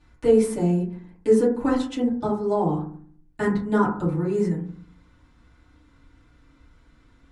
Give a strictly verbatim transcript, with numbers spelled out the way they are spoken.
they say, is a question of law and not of reason.